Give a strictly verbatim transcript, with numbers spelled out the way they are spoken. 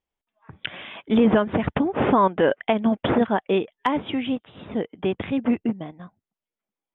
Les Hommes Serpents fondent un empire et assujettissent des tribus humaines.